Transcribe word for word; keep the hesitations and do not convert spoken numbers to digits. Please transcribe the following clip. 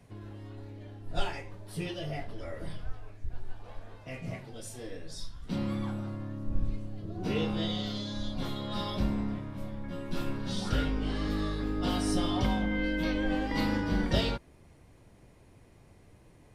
Alright, to the heckler and hecklesses. Living alone, singing my song.